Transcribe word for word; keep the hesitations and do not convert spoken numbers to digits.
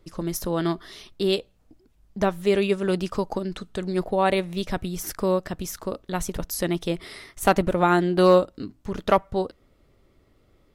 di come sono, e davvero io ve lo dico con tutto il mio cuore, vi capisco, capisco la situazione che state provando. Purtroppo